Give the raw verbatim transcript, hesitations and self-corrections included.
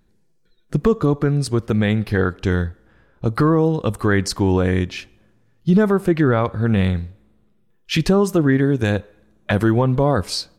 The book opens with the main character, a girl of grade school age. You never figure out her name. She tells the reader that everyone barfs,